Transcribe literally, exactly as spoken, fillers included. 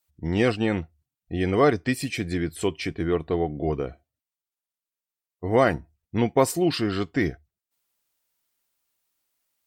Нежнин, январь тысяча девятьсот четвёртого года. Вань, ну послушай же ты.